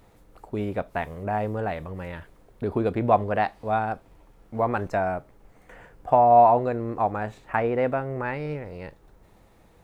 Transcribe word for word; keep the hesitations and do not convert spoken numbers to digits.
คุยกับแต่งได้เมื่อไหร่บ้างไหมอะหรือคุยกับพี่บอมก็ได้ว่าว่ามันจะพอเอาเงินออกมาใช้ได้บ้างไหมอะไรเงี้ย